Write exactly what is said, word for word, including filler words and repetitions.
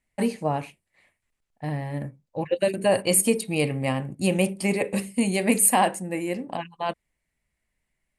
tarih var. Ee, oraları da es geçmeyelim yani. Yemekleri yemek saatinde yiyelim. Aralar